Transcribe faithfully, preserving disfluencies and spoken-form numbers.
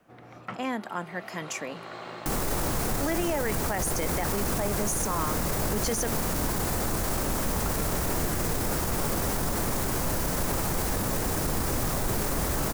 and on her country. Lydia requested that we play this song, which is a